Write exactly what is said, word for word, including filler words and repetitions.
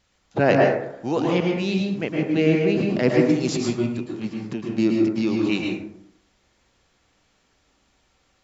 Right. Work happy, make people happy, everything is going to, to, to, be, to be okay.